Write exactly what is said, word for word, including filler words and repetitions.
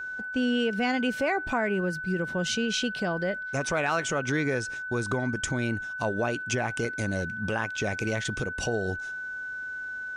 The Vanity Fair party was beautiful. She she killed it. That's right. Alex Rodriguez was going between a white jacket and a black jacket. He actually put a pole